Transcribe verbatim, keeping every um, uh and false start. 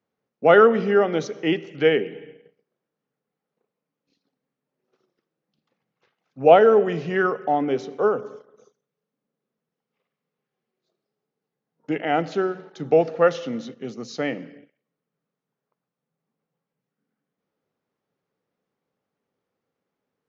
Why are we here on this eighth day? Why are we here on this earth? The answer to both questions is the same.